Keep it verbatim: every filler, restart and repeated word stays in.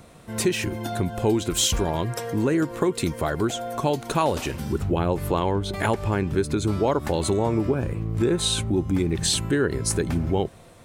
Tissue composed of strong, layered protein fibers called collagen, with wildflowers, alpine vistas, and waterfalls along the way. This will be an experience that you won't